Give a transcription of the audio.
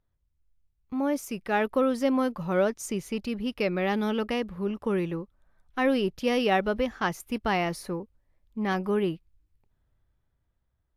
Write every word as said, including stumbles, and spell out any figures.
মই স্বীকাৰ কৰোঁ যে মই ঘৰত চিচিটিভি কেমেৰা নলগাই ভুল কৰিলোঁ আৰু এতিয়া ইয়াৰ বাবে শাস্তি পাই আছোঁ। নাগৰিক